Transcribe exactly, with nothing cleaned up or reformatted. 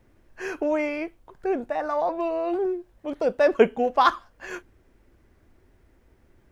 อุ้ยตื่นเต้นแล้วอ่ะมึงมึงตื่นเต้นเหมือนกูปะ